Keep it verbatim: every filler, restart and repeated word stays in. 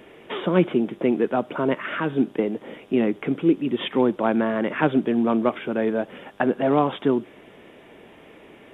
exciting to think that our planet hasn't been, you know, completely destroyed by man. It hasn't been run roughshod over, and that there are still